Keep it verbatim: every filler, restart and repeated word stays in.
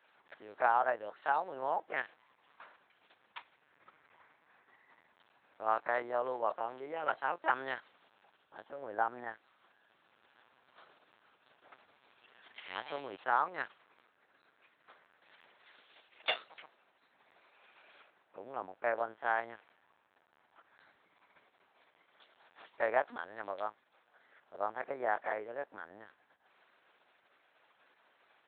Chiều cao ở đây được sáu mươi mốt nha. Rồi cây giao lưu bà con với giá là sáu trăm nha. Ở số mười lăm nha. Ở số mười sáu nha. Cũng là một cây bonsai nha. Cây rất mạnh nha bà con. Bà con thấy cái da cây nó rất mạnh nha.